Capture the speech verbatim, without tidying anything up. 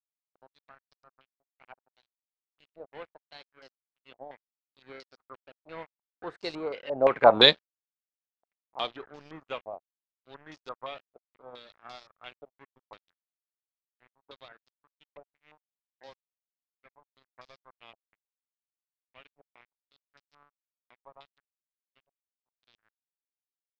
हो सकता है कि ऐसी हो ये प्रोफेसियों उसके लिए नोट कर लें आप जो उन्नीस दफ़ा उन्नीस दफ़ा आयत कुर्सी पढ़ी उन्नीस दफ़ा आयत कुर्सी पढ़ी है और जब हम फलक और नास पढ़ के पढ़ा